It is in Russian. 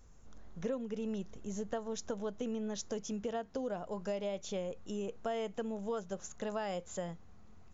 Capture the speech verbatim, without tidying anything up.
Гром гремит из-за того, что вот именно что температура о горячая, и поэтому воздух вскрывается.